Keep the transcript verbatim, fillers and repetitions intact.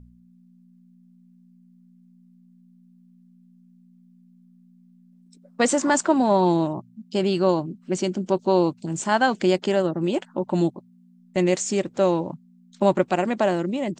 Pues es más como que digo, me siento un poco cansada o que ya quiero dormir o como tener cierto, como prepararme para dormir.